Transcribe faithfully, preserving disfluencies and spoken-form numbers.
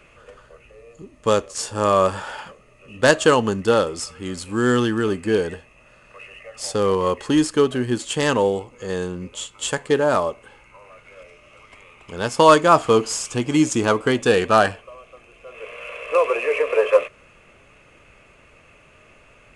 But uh, Bat Gentleman does. He's really, really good. So uh, please go to his channel and ch check it out. And that's all I got, folks. Take it easy. Have a great day. Bye.